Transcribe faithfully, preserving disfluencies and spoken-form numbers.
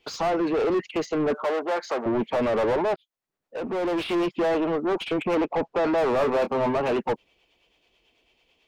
sadece elit kesimde kalacaksa bu uçan arabalar e, böyle bir şeye ihtiyacımız yok. Çünkü helikopterler var. Zaten onlar helikopter